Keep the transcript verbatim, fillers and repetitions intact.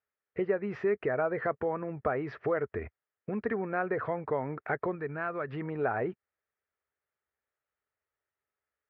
Ella dice que hará de Japón un país fuerte. Un tribunal de Hong Kong ha condenado a Jimmy Lai